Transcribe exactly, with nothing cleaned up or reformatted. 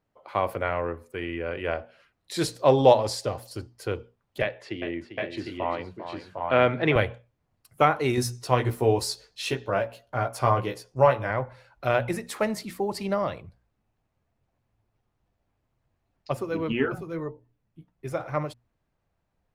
half an hour of the uh, yeah, just a lot of stuff to to get to you, which is fine. Which is fine. Um, anyway, that is Tiger Force Shipwreck at Target right now. Uh, is it twenty forty-nine? I thought they were. I thought they were. Is that how much?